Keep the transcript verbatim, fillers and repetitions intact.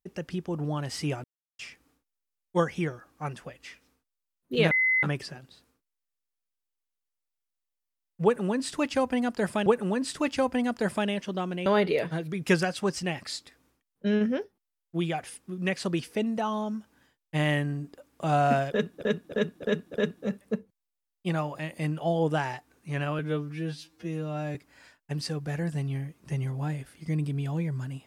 that people would want to see on Twitch or hear on Twitch. Yeah, that makes sense. When, when's Twitch opening up their fin- when, When's Twitch opening up their financial domination? No idea, uh, because that's what's next. Mm-hmm. We got next will be Findom, and uh, you know, and, and all that. You know, it'll just be like, I'm so better than your than your wife. You're gonna give me all your money.